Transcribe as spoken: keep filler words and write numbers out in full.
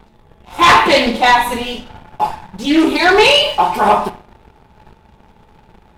happen, Cassidy. Do you hear me? I'll drop the